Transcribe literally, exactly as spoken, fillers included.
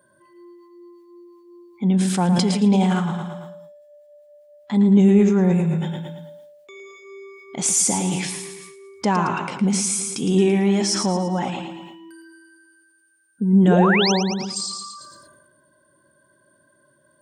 And in front of you now, a new room. A safe, dark, mysterious hallway. No walls.